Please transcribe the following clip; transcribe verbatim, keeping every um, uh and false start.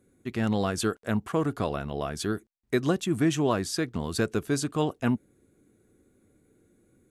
Logic Analyzer and Protocol Analyzer, it lets you visualize signals at the physical and